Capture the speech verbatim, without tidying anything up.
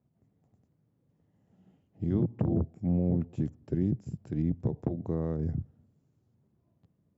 ютуб мультик тридцать три попугая